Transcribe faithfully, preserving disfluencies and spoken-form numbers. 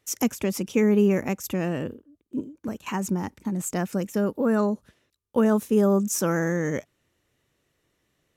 extra security or extra like hazmat kind of stuff. Like so oil, oil fields or